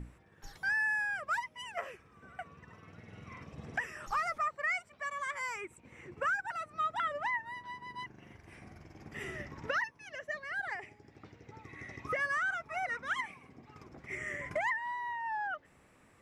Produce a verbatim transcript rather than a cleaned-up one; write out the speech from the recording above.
Ah, vai, filha! Olha pra frente, pera lá, Reis! Vai, Balanço Malvado! Vai, vai, vai, vai! Vai, filha, acelera! Acelera, filha, vai!